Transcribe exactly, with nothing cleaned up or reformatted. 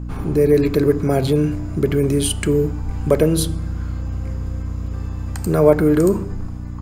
there is a little bit margin between these two buttons. Now what we'll do,